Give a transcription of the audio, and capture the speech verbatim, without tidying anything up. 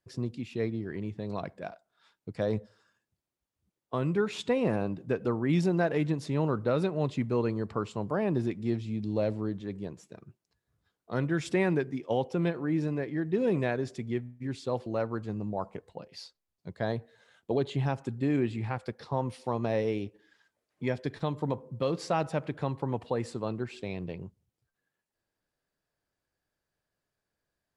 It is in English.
sneaky, shady, or anything like that. Okay. Understand that the reason that agency owner doesn't want you building your personal brand is it gives you leverage against them. Understand that the ultimate reason that you're doing that is to give yourself leverage in the marketplace. Okay. But what you have to do is you have to come from a, you have to come from a, both sides have to come from a place of understanding.